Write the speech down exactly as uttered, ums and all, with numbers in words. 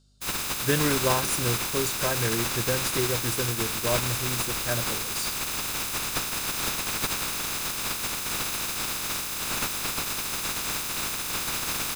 Vinroot lost in a close primary to then State Representative Rawdon Hayes of Kannapolis.